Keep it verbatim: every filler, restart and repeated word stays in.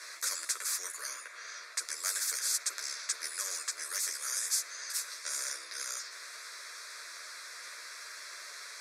come to the foreground, to be manifest, to be to be known, to be recognized. And uh,